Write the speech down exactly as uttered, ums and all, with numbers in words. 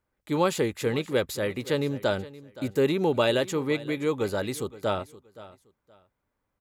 किंवा शैक्षणीक वॅबसायटीच्या निमतान इतरी मोबायलाच्यो वेगवेगळ्यो गजाली सोदता.